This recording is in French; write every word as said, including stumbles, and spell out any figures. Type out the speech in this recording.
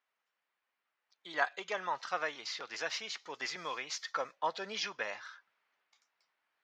Il a également travaillé sur des affiches pour des humoristes comme Anthony Joubert.